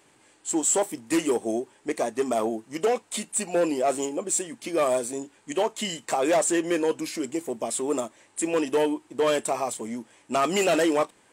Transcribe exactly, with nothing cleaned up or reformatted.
So Sophie dey your hole, make I dey my hole. You don't kill money, as in, not be say you kill her, as in, you don't kill career, say, may not do show again for Barcelona. T money don't, don't enter house for you. Now, me, now, you want,